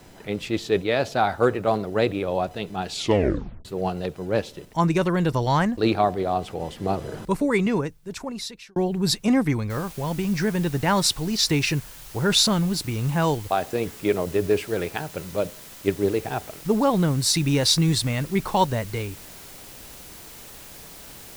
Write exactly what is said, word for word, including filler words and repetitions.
And she said, yes, I heard it on the radio. I think my son is the one they've arrested. On the other end of the line, Lee Harvey Oswald's mother. Before he knew it, the twenty-six-year-old was interviewing her while being driven to the Dallas police station where her son was being held. I think, you know, did this really happen? But it really happened. The well-known C B S newsman recalled that day.